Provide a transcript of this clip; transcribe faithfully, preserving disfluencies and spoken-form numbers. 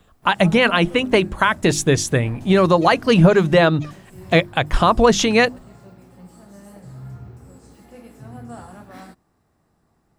I, again, I think they practice this thing. You know, the likelihood of them a- accomplishing it